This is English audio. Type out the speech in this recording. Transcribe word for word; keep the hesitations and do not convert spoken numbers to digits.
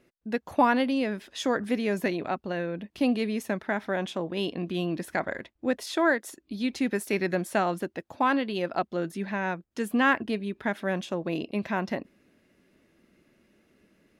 the quantity of short videos that you upload can give you some preferential weight in being discovered. With shorts, YouTube has stated themselves that the quantity of uploads you have does not give you preferential weight in content.